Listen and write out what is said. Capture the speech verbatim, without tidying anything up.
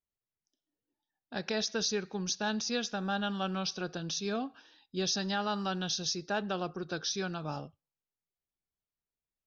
Aquestes circumstàncies demanen la nostra atenció i assenyalen la necessitat de la protecció naval.